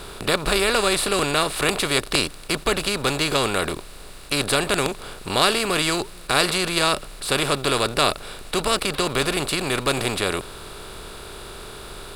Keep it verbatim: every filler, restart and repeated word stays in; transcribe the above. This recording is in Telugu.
డెబ్బై ఏళ్ల వయసులో ఉన్న ఫ్రెంచ్ వ్యక్తి ఇప్పటికీ బందీగా ఉన్నాడు. ఈ జంటను మాలి మరియు అల్జీరియా సరిహద్దుల వద్ద తుపాకీతో బెదిరించి నిర్బంధించారు.